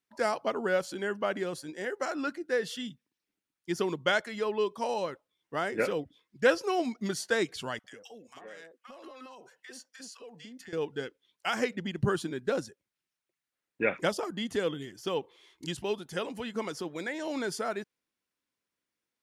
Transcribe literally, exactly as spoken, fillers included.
out by the refs and everybody else, and everybody look at that sheet. It's on the back of your little card, right? Yep. So there's no mistakes right there. Oh, my bad. No, no, no. It's, it's so detailed that I hate to be the person that does it. Yeah. That's how detailed it is. So you're supposed to tell them before you come in. So when they on that side, it's